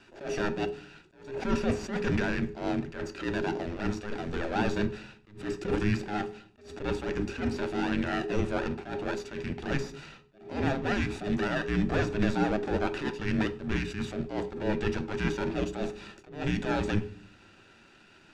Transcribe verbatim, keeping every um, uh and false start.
For example, the crucial second game um, against Canada on Wednesday on the horizon. Festivities have, of course, like intensifying uh, over in Portland's taking place. On our way from there in Brisbane is our reporter Kathleen McNamee. She's from Off the Board Digital Producer and host of Morning Golfing.